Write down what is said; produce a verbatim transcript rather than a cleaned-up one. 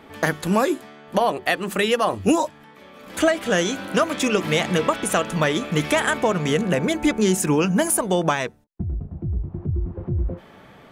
แอบทำไมบ้องแอบฟรีบ้องหัวคล้ายๆน้องมาจูลูกเนี่ยเนื้อบัตรพิเศษทำไมในการอ่านปอร์เมียนได้เมียนเพียบงีสรูลนั่งสัมโบแบบ